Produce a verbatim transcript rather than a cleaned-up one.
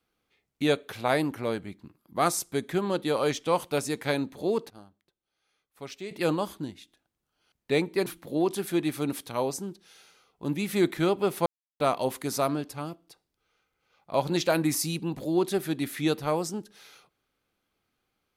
Ihr Kleingläubigen, was bekümmert ihr euch doch, dass ihr kein Brot habt? Versteht ihr noch nicht? Denkt ihr Brote für die fünftausend und wie viel Körbe ihr da aufgesammelt habt? Auch nicht an die sieben Brote für die viertausend